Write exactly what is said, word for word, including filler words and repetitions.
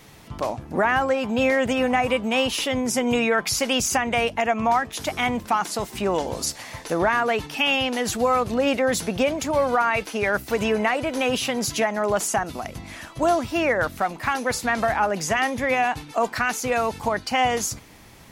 Rallied near the United Nations in New York City Sunday at a march to end fossil fuels. The rally came as world leaders begin to arrive here for the United Nations General Assembly. We'll hear from Congressmember Alexandria Ocasio-Cortez.